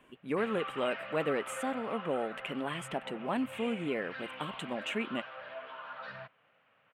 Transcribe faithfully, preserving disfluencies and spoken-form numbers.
Your lip look, whether it's subtle or bold, can last up to one full year with optimal treatment.